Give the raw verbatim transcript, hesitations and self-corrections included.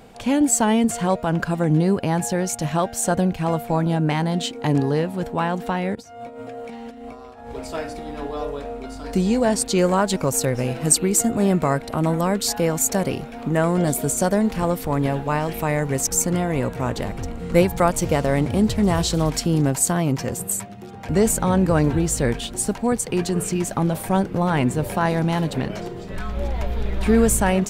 Can science help uncover new answers to help Southern California manage and live with wildfires? What science do we know well? What, what science the U S Geological Survey has recently embarked on a large-scale study known as the Southern California Wildfire Risk Scenario Project. They've brought together an international team of scientists. This ongoing research supports agencies on the front lines of fire management. Through a scientific